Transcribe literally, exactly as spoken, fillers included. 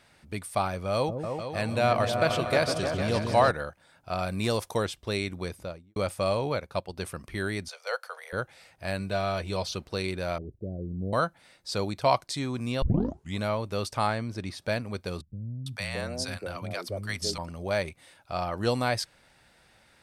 Big five oh. And uh, our special guest is Neil Carter. Uh, Neil, of course, played with uh, U F O at a couple different periods of their career, and uh, he also played uh, with Gary Moore. So we talked to Neil, you know, those times that he spent with those bands, and uh, we got some great songs away. Uh, real nice.